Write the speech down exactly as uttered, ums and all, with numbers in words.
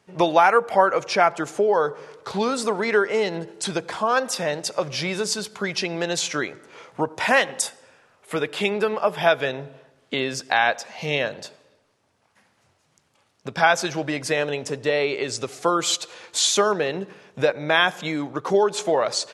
The latter part of chapter four clues the reader in to the content of Jesus' preaching ministry. Repent, for the kingdom of heaven is at hand. The passage we'll be examining today is the first sermon that Matthew records for us.